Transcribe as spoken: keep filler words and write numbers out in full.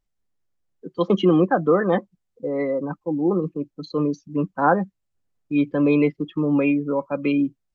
eu tô sentindo muita dor, né? É, na coluna, enfim, porque eu sou meio sedentário. E também nesse último mês eu acabei